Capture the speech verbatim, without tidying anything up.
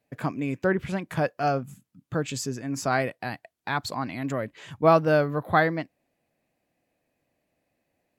the company thirty percent cut of purchases inside apps on Android. While the requirement